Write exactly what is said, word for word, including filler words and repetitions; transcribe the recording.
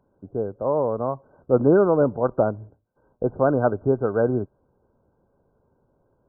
Dice, todo, ¿no? Los niños no me importan. It's funny how the kids are ready to